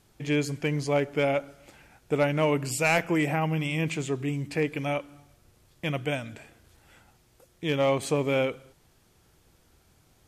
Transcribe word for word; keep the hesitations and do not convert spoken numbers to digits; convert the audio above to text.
and things like that, that I know exactly how many inches are being taken up in a bend. You know, so that